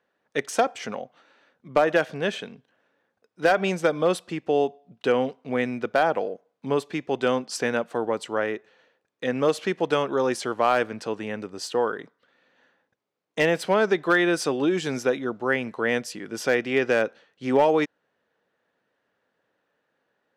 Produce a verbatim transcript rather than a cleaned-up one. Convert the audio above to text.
exceptional. By definition, that means that most people don't win the battle. Most people don't stand up for what's right, and most people don't really survive until the end of the story. And it's one of the greatest illusions that your brain grants you, this idea that you always